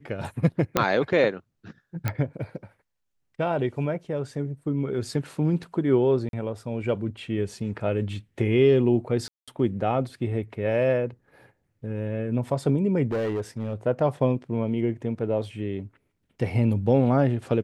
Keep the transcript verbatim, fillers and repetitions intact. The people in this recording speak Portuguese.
cara. Ah, eu quero. Cara, e como é que é? Eu sempre fui, mu- eu sempre fui muito curioso em relação ao jabuti, assim, cara, de tê-lo, quais são os cuidados que requer. É, não faço a mínima ideia, assim. Eu até tava falando para uma amiga que tem um pedaço de terreno bom lá, e falei